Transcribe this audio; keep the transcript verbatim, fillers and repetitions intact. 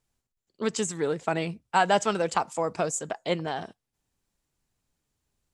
which is really funny. Uh, that's one of their top four posts in the